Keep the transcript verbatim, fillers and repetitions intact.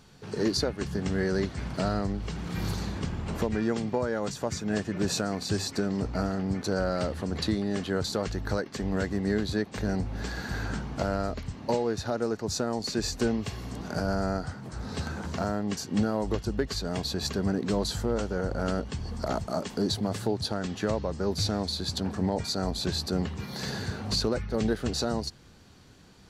It's everything really. Um, from a young boy I was fascinated with sound system, and uh, from a teenager I started collecting reggae music, and uh, always had a little sound system, uh, and now I've got a big sound system and it goes further. Uh, I, I, it's my full-time job. I build sound system, promote sound system, select on different sounds.